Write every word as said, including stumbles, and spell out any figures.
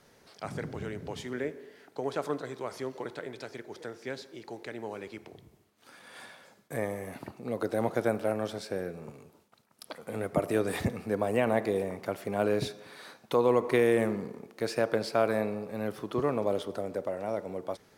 hacer pues, lo imposible. ¿Cómo se afronta la situación con esta, en estas circunstancias y con qué ánimo va el equipo? Eh, lo que tenemos que centrarnos es en, en el partido de, de mañana, que, que al final es todo lo que, que sea pensar en, en el futuro no vale absolutamente para nada, como el pasado.